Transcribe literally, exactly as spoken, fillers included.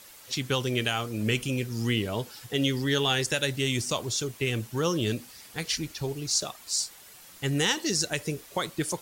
actually building it out and making it real, and you realize that idea you thought was so damn brilliant actually totally sucks. And that is, I think, quite difficult